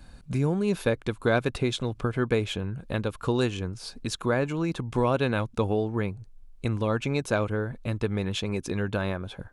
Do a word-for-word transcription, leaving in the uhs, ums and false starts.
The only effect of gravitational perturbation and of collisions is gradually to broaden out the whole ring, enlarging its outer and diminishing its inner diameter.